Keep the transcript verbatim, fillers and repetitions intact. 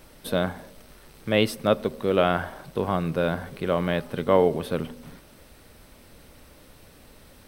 meist natuke üle tuhande kilomeetri kaugusel.